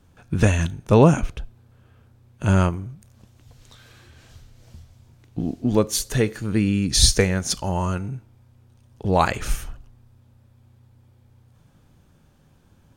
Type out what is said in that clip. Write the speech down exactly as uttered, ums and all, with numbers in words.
than the left. Um, let's take the stance on life.